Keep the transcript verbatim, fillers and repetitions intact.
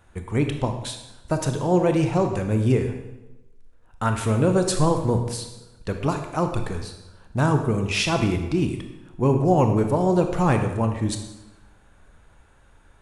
a great box that had already held them a year. And for another twelve months, the black alpacas, now grown shabby indeed, were worn with all the pride of one whose